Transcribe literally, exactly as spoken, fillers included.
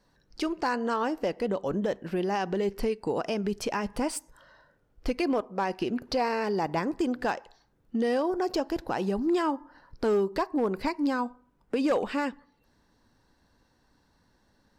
Chúng ta nói về cái độ ổn định reliability của em bê tê i test, thì cái một bài kiểm tra là đáng tin cậy nếu nó cho kết quả giống nhau từ các nguồn khác nhau. Ví dụ ha,